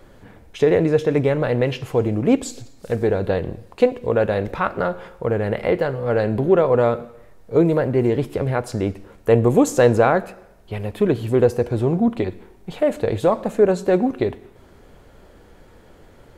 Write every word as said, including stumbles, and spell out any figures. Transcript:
Stell dir an dieser Stelle gerne mal einen Menschen vor, den du liebst, entweder dein Kind oder deinen Partner oder deine Eltern oder deinen Bruder oder irgendjemanden, der dir richtig am Herzen liegt. Dein Bewusstsein sagt, ja natürlich, ich will, dass der Person gut geht. Ich helfe dir, ich sorge dafür, dass es der gut geht.